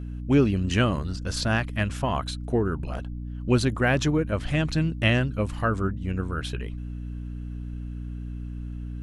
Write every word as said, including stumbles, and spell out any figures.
William Jones, a Sac and Fox quarterblood, was a graduate of Hampton and of Harvard University.